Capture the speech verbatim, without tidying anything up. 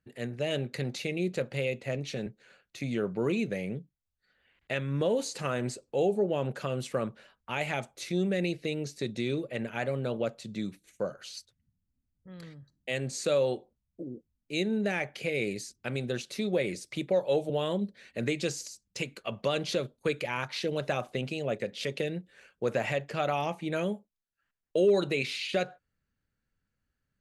and then continue to pay attention to your breathing. And most times overwhelm comes from, I have too many things to do and I don't know what to do first. Mm. And so in that case, I mean, there's two ways. People are overwhelmed and they just take a bunch of quick action without thinking, like a chicken with a head cut off, you know, or they shut